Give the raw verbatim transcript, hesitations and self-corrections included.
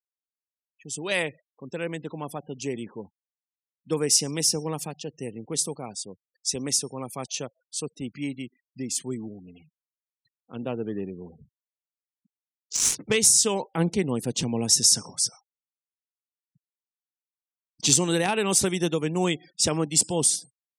Giosuè, contrariamente come ha fatto a Gerico, dove si è messo con la faccia a terra, in questo caso si è messo con la faccia sotto i piedi dei suoi uomini. Andate a vedere voi. Spesso anche noi facciamo la stessa cosa. Ci sono delle aree nella nostra vita dove noi siamo disposti